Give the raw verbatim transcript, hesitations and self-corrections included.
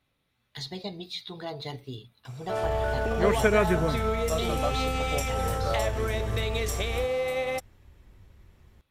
Es veia enmig d'un gran jardí, amb una quantitat... No serà d'igual.